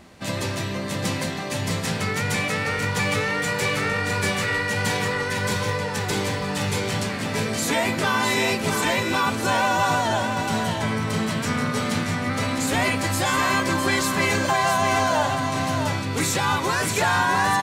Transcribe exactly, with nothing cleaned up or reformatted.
Take my ink and take my blood. Take the time to wish me love. Wish I was God.